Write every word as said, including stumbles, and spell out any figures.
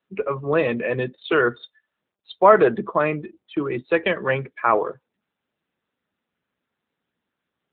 of land and its serfs, Sparta declined to a second-rank power.